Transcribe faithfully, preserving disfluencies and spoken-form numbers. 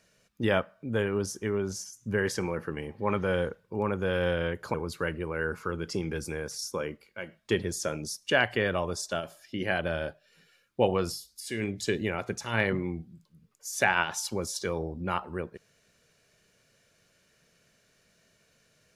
Yeah, it was it was very similar for me. One of the one of the clients was regular for the team business. Like I did his son's jacket, all this stuff. He had a what was soon to, you know, at the time, SaaS was still not really